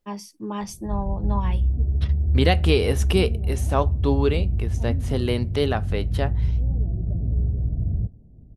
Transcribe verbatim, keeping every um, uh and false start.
más, más no, no hay. Mira que es que está octubre, que está excelente la fecha.